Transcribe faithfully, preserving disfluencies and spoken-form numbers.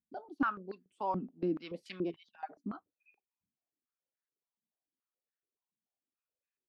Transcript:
mı sen bu son dediğimiz Simge'nin şarkısını?